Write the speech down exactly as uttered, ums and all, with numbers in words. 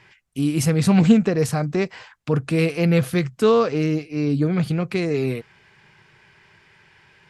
Y, y se me hizo muy interesante porque en efecto, eh, eh, yo me imagino que